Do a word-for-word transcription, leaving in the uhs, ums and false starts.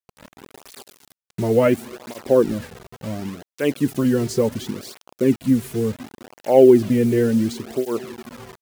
my wife, my partner, um, thank you for your unselfishness. Thank you for always being there and your support.